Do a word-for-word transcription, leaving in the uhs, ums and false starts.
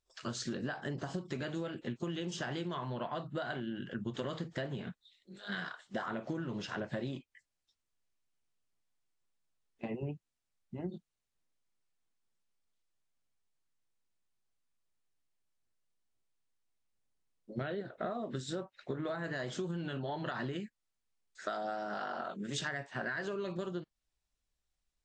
اصل لا، انت حط جدول الكل يمشي عليه مع مراعاة بقى ال- البطولات التانية. آه، ده على كله مش على فريق. فاهمني؟ مم. ما هي اه بالظبط، كل واحد هيشوف ان المؤامرة عليه، فمفيش حاجة. انا عايز اقول لك برضو